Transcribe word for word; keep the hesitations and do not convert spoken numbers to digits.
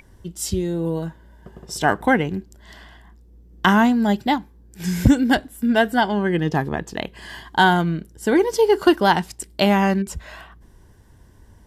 to start recording, I'm like, no, that's, that's not what we're going to talk about today. Um, so we're going to take a quick left, and